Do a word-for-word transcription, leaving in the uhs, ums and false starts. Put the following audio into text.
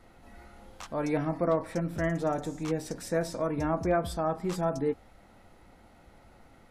और यहाँ पर ऑप्शन फ्रेंड्स आ चुकी है सक्सेस, और यहाँ पे आप साथ ही साथ देख